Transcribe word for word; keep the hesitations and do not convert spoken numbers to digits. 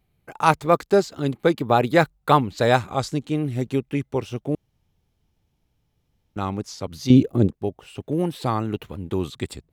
اتھ وقتس أنٛدۍ پٔکۍ واریاہ کم سیاح آسنہٕ کِنۍ ہیٚکِو تُہۍ پُرسکون آمٕژ سبزی أنٛدۍ پٔکۍ سکوٗن سان لُطف اندوز گٔژھِتھ۔